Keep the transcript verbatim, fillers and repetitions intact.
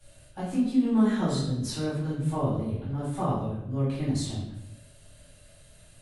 I think you knew my husband, Sir Evelyn Farley, and my father, Lord Kynaston.